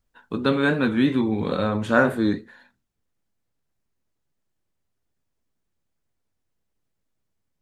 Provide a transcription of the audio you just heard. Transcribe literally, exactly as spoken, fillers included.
قدام ريال مدريد ومش عارف ايه.